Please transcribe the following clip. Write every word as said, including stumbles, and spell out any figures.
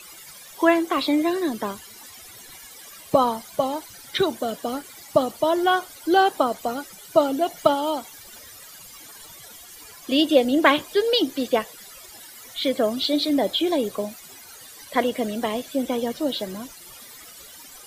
忽然大声嚷嚷道：“粑粑，臭粑粑，粑粑拉拉粑粑，粑了粑！”理解明白，遵命，陛下。侍从深深地鞠了一躬，他立刻明白现在要做什么。